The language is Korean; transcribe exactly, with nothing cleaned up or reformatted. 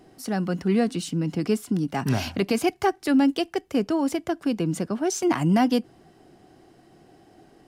을 한번 돌려주시면 되겠습니다. 네. 이렇게 세탁조만 깨끗해도 세탁 후에 냄새가 훨씬 안 나게